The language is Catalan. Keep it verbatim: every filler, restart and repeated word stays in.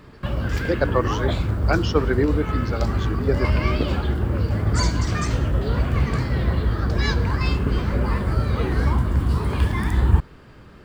De catorze van sobreviure fins a la majoria d'edat.